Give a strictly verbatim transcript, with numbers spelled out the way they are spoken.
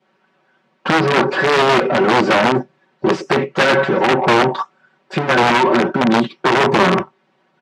Toujours créés à Lausanne, les spectacles rencontrent finalement un public européen.